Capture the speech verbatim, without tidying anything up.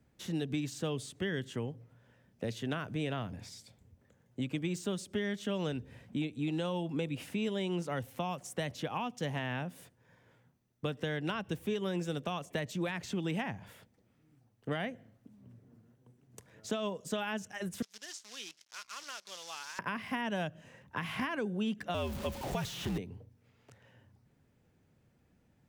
to be so spiritual that you're not being honest. You can be so spiritual and you, you know maybe feelings or thoughts that you ought to have, but they're not the feelings and the thoughts that you actually have, right? So so as, as for this week, I, I'm not going to lie, I had a I had a week of, of questioning.